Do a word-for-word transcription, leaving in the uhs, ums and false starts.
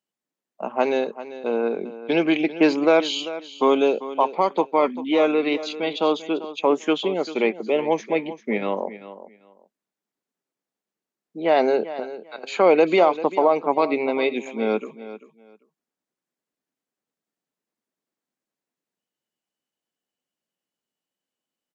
Hani e, günübirlik geziler böyle apar topar bir yerlere yetişmeye çalışıyor, çalışıyorsun ya sürekli. Benim hoşuma gitmiyor. Yani e, şöyle bir hafta falan kafa dinlemeyi düşünüyorum.